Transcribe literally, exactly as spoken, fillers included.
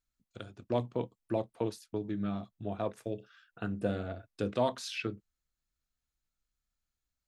uh, the blog po blog post will be more, more helpful, and uh, the docs should